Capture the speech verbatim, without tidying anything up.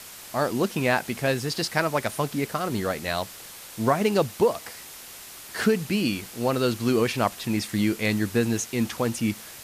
are looking at, because it's just kind of like a funky economy right now. Writing a book could be one of those blue ocean opportunities for you and your business in twenty